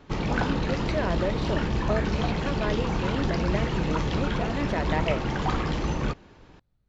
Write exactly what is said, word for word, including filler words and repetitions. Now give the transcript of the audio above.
उन्हें उच्च आदर्शों और निष्ठा वाली नई महिला के रूप में जाना जाता है।